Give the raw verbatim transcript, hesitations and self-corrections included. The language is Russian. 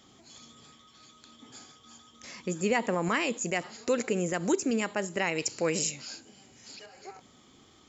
С девятого мая тебя только не забудь меня поздравить позже.